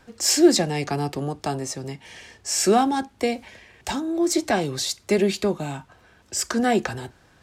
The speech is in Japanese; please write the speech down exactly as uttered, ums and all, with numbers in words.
にじゃないかなと思ったんですよね。スワマって単語自体を知ってる人が少ないかな。